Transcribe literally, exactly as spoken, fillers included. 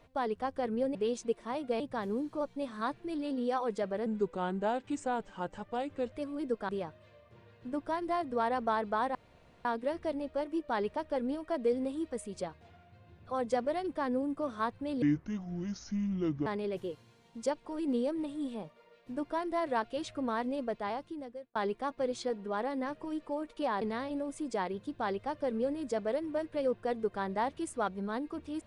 पालिका कर्मियों ने देश दिखाए गए कानून को अपने हाथ में ले लिया और जबरन दुकानदार के साथ हाथापाई करते हुए दुकान दिया। दुकानदार द्वारा बार बार आग्रह करने पर भी पालिका कर्मियों का दिल नहीं पसीजा और जबरन कानून को हाथ में लेते हुए सील लगाने लगे, जब कोई नियम नहीं है। दुकानदार राकेश कुमार ने बताया कि नगर पालिका परिषद द्वारा न कोई कोर्ट के न एनओसी जारी की, पालिका कर्मियों ने जबरन बल प्रयोग कर दुकानदार के स्वाभिमान को ठेस